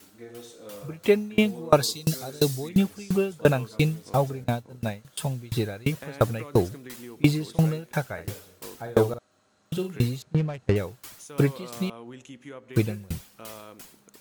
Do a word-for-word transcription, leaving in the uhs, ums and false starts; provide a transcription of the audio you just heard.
ब्रिटेननि गुवारसिन आरो बयनिख्रुइबो गोनांसिन आवग्रिना दोननाय संबिजिरारि फोसाबनायखौ बिजिरसंनो थाखाय आय'गा जिगुजौ नैजिस्नि मायथाइयाव ब्रिटिशनि फैदोंमोन।